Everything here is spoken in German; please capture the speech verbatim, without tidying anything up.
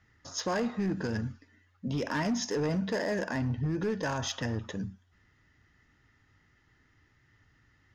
zwei Hügeln, die einst eventuell einen Hügel darstellten.